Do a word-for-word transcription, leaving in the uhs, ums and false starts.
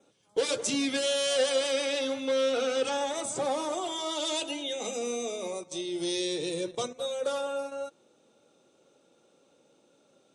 ओ जीवे उमरा सारियां जीवे बंदड़ा